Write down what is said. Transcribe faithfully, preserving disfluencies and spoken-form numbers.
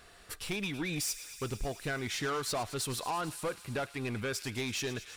Katie Reese with the Polk County Sheriff's Office was on foot conducting an investigation